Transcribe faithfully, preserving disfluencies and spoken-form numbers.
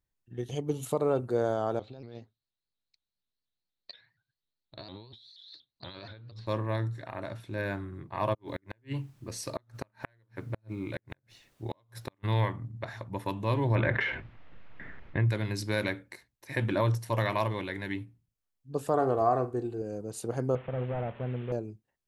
بتحب تتفرج آه، على افلام ايه؟ أنا بص أنا بحب أتفرج على أفلام عربي وأجنبي، بس أكتر حاجة بحبها الأجنبي، وأكتر نوع بح- بفضله هو الأكشن. أنت بالنسبة لك تحب الأول تتفرج على عربي ولا أجنبي؟ بتفرج على عربي ال- بس بحب اتفرج بقى على افلام اللي هي